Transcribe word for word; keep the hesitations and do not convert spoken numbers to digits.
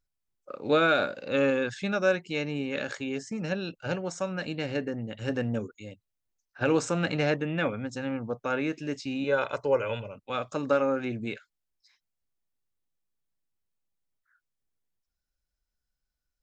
وفي نظرك يعني يا أخي ياسين، هل هل وصلنا إلى هذا الن هذا النوع يعني، هل وصلنا إلى هذا النوع مثلًا من البطاريات التي هي أطول عمرًا وأقل ضررًا للبيئة؟